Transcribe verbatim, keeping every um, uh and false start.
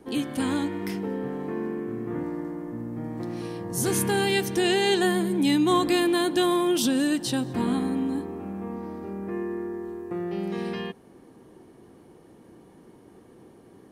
I tak zostaję w tyle, nie mogę nadążyć, a Pan